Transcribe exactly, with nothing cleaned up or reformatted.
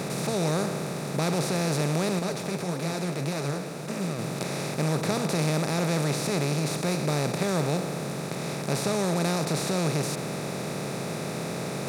four, the Bible says, and when much people were gathered together and were come to him out of every city, he spake by a parable. A sower went out to sow his